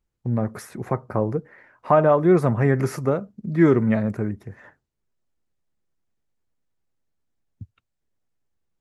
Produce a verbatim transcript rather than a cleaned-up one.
Bunlar kıs- ufak kaldı. Hala alıyoruz ama hayırlısı da diyorum yani tabii ki.